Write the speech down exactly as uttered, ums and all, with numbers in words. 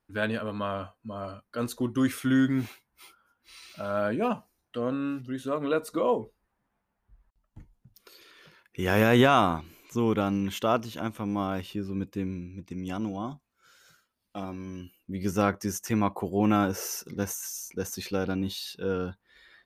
Wir werden hier einfach mal, mal ganz gut durchflügen. Äh, ja, dann würde ich sagen, let's go. Ja, ja, ja. So, dann starte ich einfach mal hier so mit dem, mit dem Januar. Ähm, wie gesagt, dieses Thema Corona ist, lässt, lässt sich leider nicht, äh,